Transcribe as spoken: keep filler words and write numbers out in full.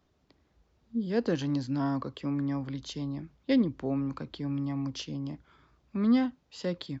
Я даже не знаю, какие у меня увлечения. Я не помню, какие у меня мучения. У меня всякие